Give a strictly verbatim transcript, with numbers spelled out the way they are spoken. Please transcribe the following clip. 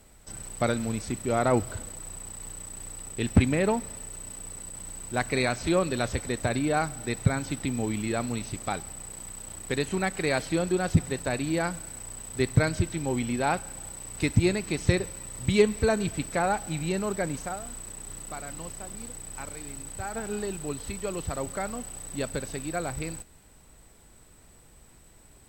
para el municipio de Arauca. El primero, la creación de la Secretaría de Tránsito y Movilidad Municipal. Pero es una creación de una Secretaría de Tránsito y Movilidad que tiene que ser bien planificada y bien organizada para no salir a reventarle el bolsillo a los araucanos y a perseguir a la gente.